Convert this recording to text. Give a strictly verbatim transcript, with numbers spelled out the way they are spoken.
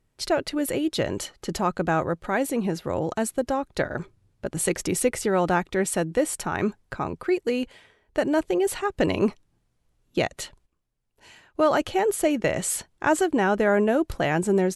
reached out to his agent to talk about reprising his role as the Doctor. But the sixty-six-year-old actor said this time, concretely, that nothing is happening yet. Well, I can say this. As of now, there are no plans and there's